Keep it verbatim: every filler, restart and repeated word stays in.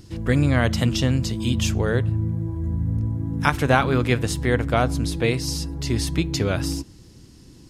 bringing our attention to each word. After that, we will give the Spirit of God some space to speak to us.